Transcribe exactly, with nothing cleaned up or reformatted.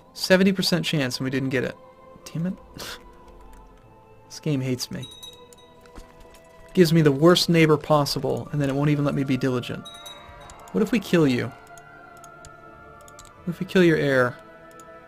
seventy percent chance and we didn't get it. Damn it. This game hates me. Gives me the worst neighbor possible, and then it won't even let me be diligent. What if we kill you? What if we kill your heir?